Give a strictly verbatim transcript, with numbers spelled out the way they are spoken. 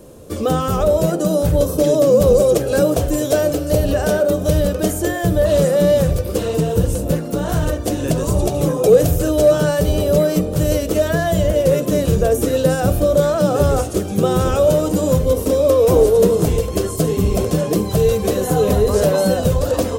معود وبخور لو تغني الأرض باسمك غير اسمك ما تدور والثواني والدقايق تلبس الأفراح معود وبخور